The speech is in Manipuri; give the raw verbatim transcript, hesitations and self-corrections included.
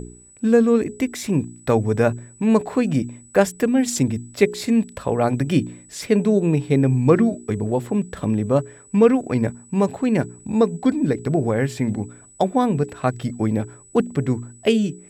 ꯂꯂꯣꯜ-ꯏꯇꯤꯛꯁꯤꯡ ꯇꯧꯕꯗ ꯃꯈꯣꯏꯒꯤ ꯀꯁꯇꯃꯔꯁꯤꯡꯒꯤ ꯆꯦꯛꯁꯤꯟ-ꯊꯧꯔꯥꯡꯗꯒꯤ ꯁꯦꯟꯗꯣꯡꯅ ꯍꯦꯟꯅ ꯃꯔꯨꯑꯣꯏꯕ ꯋꯥꯐꯝ ꯊꯝꯂꯤꯕ, ꯃꯔꯨꯑꯣꯏꯅ ꯃꯈꯣꯏꯅ ꯃꯒꯨꯟ ꯂꯩꯇꯕ ꯋꯥꯏꯌꯔꯁꯤꯡꯕꯨ ꯑꯋꯥꯡꯕ ꯊꯥꯛꯀꯤ ꯑꯣꯏꯅ ꯎꯠꯄꯗꯨ ꯑꯩ